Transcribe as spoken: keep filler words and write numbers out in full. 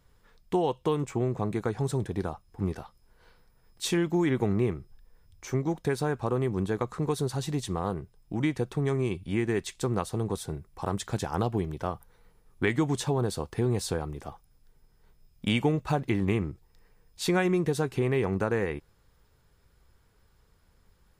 또 어떤 좋은 관계가 형성되리라 봅니다. 칠구일공님, 중국 대사의 발언이 문제가 큰 것은 사실이지만 우리 대통령이 이에 대해 직접 나서는 것은 바람직하지 않아 보입니다. 외교부 차원에서 대응했어야 합니다. 이공팔일님, 싱하이밍 대사 개인의 영달에